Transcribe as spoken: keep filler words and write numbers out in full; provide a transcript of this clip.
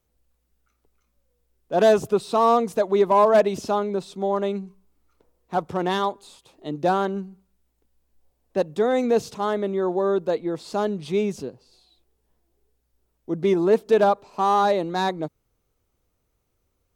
That as the songs that we have already sung this morning have pronounced and done, that during this time in your word that your Son Jesus would be lifted up high and magnified,